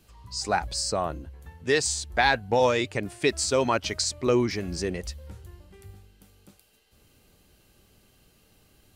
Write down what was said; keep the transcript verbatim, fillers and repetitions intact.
Slap Son. This bad boy can fit so much explosions in it.